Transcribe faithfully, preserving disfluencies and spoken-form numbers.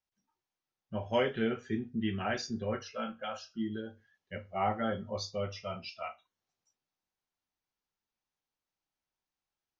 Noch heute finden die meisten Deutschland-Gastspiele der Prager in Ostdeutschland statt.